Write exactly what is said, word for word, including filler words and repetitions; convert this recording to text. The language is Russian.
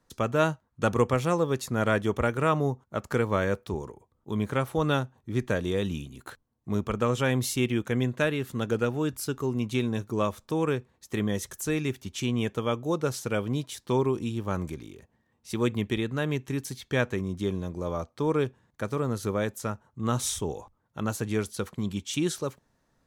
Господа, добро пожаловать на радиопрограмму «Открывая Тору». У микрофона Виталий Алиник. Мы продолжаем серию комментариев на годовой цикл недельных глав Торы, стремясь к цели в течение этого года сравнить Тору и Евангелие. Сегодня перед нами тридцать пятая недельная глава Торы, которая называется «Насо». Она содержится в книге «Числа»,